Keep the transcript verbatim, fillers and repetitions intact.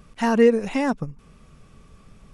How did it happen?